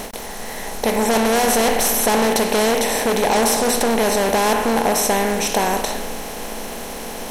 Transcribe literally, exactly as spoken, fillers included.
Der Gouverneur selbst sammelte Geld für die Ausrüstung der Soldaten aus seinem Staat.